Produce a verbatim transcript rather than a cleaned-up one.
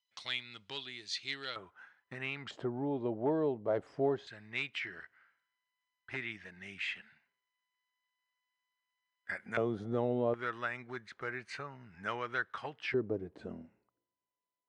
claim the bully as hero, and aims to rule the world by force and nature. Pity the nation that knows no other language but its own, no other culture but its own.